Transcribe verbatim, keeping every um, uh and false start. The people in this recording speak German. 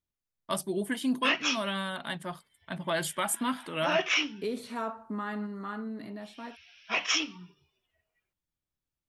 Aus beruflichen Gründen oder einfach, einfach weil es Spaß macht, oder? Ich habe meinen Mann in der Schweiz.